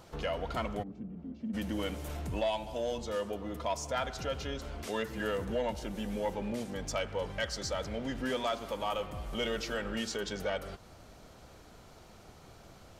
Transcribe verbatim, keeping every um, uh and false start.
Yeah, what kind of warm-up should you do? Should you be doing long holds or what we would call static stretches? Or if your warm-up should be more of a movement type of exercise? And what we've realized with a lot of literature and research is that